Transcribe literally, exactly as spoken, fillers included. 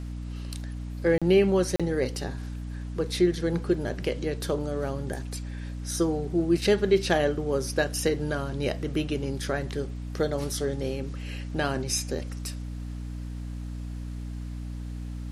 Her name was Henrietta, but children could not get their tongue around that. So whichever the child was that said Nani at the beginning, trying to pronounce her name, Nani stuck.